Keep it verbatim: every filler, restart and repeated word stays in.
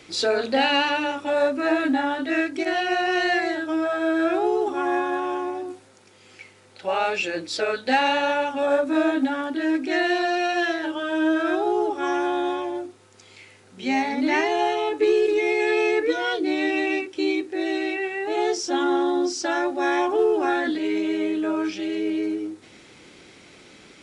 Soldats revenant de guerre, hurrah! Trois jeunes soldats revenant de guerre, hurrah! Bien habillés, bien équipés, et sans savoir où aller loger.